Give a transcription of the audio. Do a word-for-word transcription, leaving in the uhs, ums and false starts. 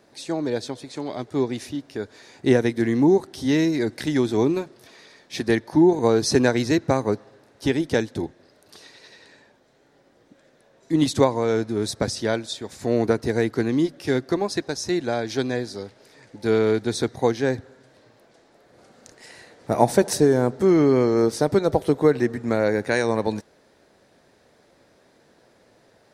mais la science-fiction un peu horrifique et avec de l'humour, qui est Cryozone, chez Delcourt, scénarisé par Thierry Calto. Une histoire de spatiale sur fond d'intérêt économique. Comment s'est passée la genèse de, de ce projet ? En fait, c'est un peu, c'est un peu n'importe quoi le début de ma carrière dans la bande dessinée.